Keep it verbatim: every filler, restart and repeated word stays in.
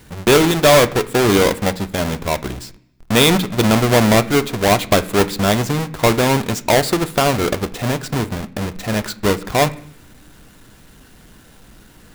billion dollar portfolio of multifamily properties. Named the number one marketer to watch by Forbes magazine, Cardone is also the founder of the ten X movement and the ten X Growth Con-